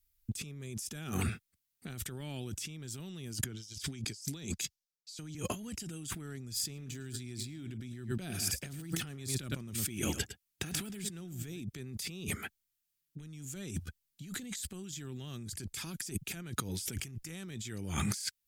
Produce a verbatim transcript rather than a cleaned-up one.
teammates down. After all, a team is only as good as its weakest link. So you owe it to those wearing the same jersey as you to be your best every time you step on the field. That's why there's no vape in team. When you vape, you can expose your lungs to toxic chemicals that can damage your lungs.